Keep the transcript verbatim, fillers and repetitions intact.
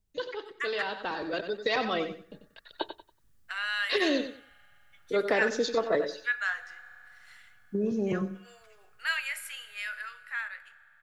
Falei, ah, tá, agora você é a mãe. Ai, que Trocaram cara, seus de papéis. verdade. Eu. Uhum. Não, e assim, eu, eu, cara,